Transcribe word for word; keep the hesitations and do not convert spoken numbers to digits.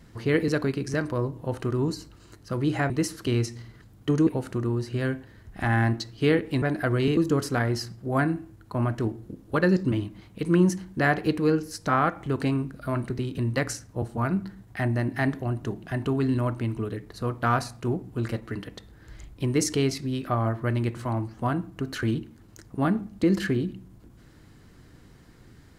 Here is a quick example of to-dos. So we have this case to-do of to-dos here, and here in an array dot slice one comma two. What does it mean? It means that it will start looking onto the index of one and then end on two, and two will not be included. So task two will get printed. In this case, we are running it from one to three, one till three,